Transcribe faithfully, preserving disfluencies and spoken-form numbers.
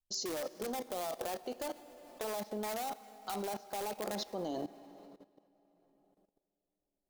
d'una prova pràctica relacionada amb l'escala corresponent.